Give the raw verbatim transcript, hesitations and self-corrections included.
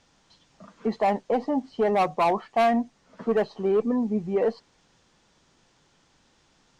ist ein essenzieller Baustein für das Leben, wie wir es